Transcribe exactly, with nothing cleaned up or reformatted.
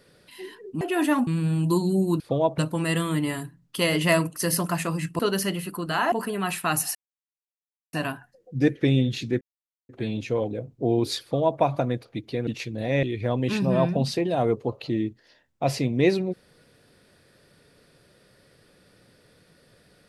Pode já um Lulu Foi uma. da Pomerânia, que é, já, é, um- já são cachorros de toda essa dificuldade, é um pouquinho mais fácil, será? Depende, depende. Olha, ou se for um apartamento pequeno, kitnet, realmente não é Uhum. aconselhável, porque, assim, mesmo